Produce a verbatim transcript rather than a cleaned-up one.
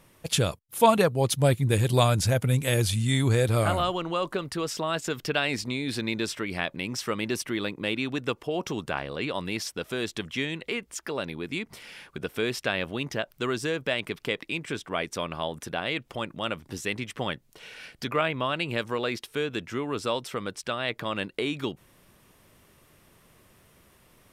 Catch up. Find out what's making the headlines happening as you head home. Hello and welcome to a slice of today's news and industry happenings from Industry Link Media with the Portal Daily. On this, the first of June, it's Glennie with you. With the first day of winter, the Reserve Bank have kept interest rates on hold today at zero point one of a percentage point. De Grey Mining have released further drill results from its Diacon and Eagle